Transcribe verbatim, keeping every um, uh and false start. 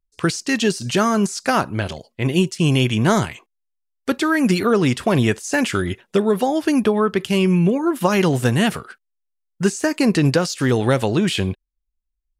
prestigious John Scott Medal in eighteen eighty-nine. But during the early twentieth century, the revolving door became more vital than ever. The Second Industrial Revolution